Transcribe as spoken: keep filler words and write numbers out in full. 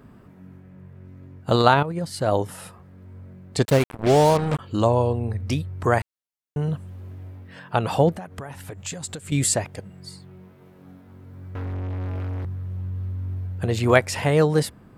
Allow yourself to take one long, deep breath in and hold that breath for just a few seconds. And as you exhale this